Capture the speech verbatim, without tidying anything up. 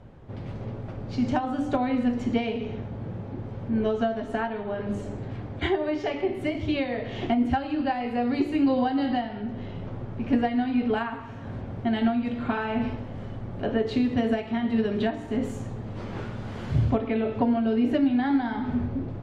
She tells the stories of today, and those are the sadder ones. I wish I could sit here and tell you guys every single one of them, because I know you'd laugh, and I know you'd cry, but the truth is I can't do them justice. Porque lo, como lo dice mi nana,